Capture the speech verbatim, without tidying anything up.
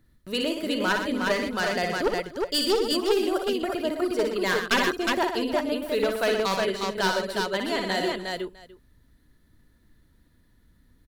విలేకరి మార్టిన్ మాట్లాడుతూ ఇది యూకేలో ఇప్పటి వరకు జరిగిన అతిపెద్ద ఇంటర్నెట్ పెడోఫైల్ ఆపరేషన్ కావచ్చు అని అన్నారు.